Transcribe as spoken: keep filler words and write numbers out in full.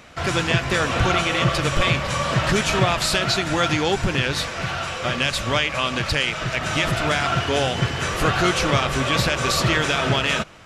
of the net there and putting it into the paint. Kucherov sensing where the open is, and that's right on the tape. A gift-wrapped goal for Kucherov, who just had to steer that one in.